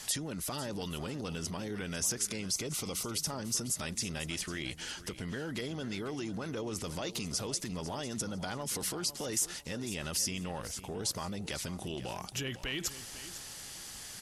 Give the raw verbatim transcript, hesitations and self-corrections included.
two and five, while New England is mired in a six-game skid for the first time since nineteen ninety-three. The premier game in the early window is the Vikings hosting the Lions in a battle for first place in the N F C North. Correspondent Gethin Coolbaugh. Jake Bates.